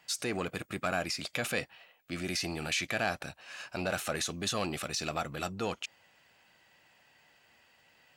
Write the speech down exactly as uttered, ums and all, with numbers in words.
stevole per prepararsi il caffè, vivirissi una cicarata, andare a fare i suoi bisogni, farisi la barba e la doccia.